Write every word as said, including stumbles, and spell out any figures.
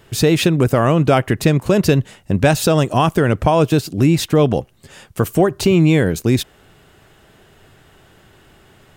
Conversation with our own Doctor Tim Clinton and best-selling author and apologist Lee Strobel. For fourteen years, Lee